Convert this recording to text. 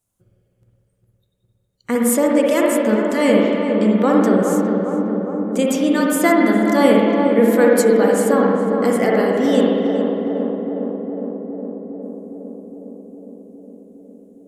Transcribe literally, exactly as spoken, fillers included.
And send against them Tyr in bundles. Did he not send them Tyr, referred to by some as Ababil?